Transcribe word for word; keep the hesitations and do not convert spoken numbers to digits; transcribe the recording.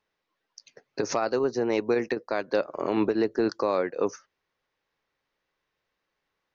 The father was unable to cut the umbilical cord of